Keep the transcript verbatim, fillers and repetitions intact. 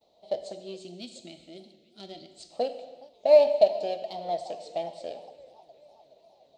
benefits of using this method are that it's quick, very effective and less expensive.